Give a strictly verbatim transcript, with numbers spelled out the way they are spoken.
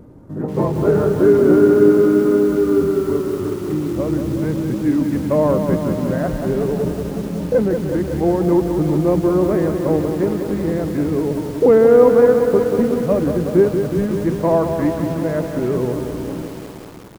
It's up there, too. one fifty-two guitar picking Nashville. And they can pick more notes than the number of amps on the Tennessee Anvil. Well, there's one thousand fifty-two guitar picking Nashville.